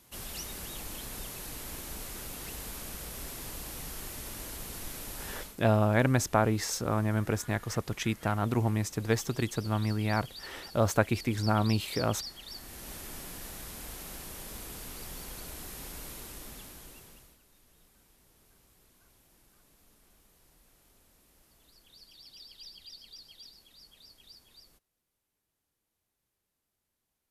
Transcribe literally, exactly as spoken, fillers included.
Hermes Paris, neviem presne ako sa to číta, na druhom mieste dvestotridsaťdva miliárd z takých tých známych